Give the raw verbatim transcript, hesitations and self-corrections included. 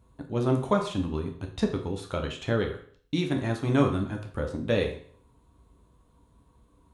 was unquestionably a typical Scottish Terrier, even as we know them at the present day.